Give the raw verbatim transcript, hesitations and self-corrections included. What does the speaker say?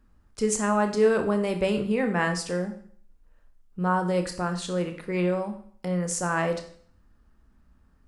"'Tis how I do it when they bain't here, master," mildly expostulated Creedle, in an aside.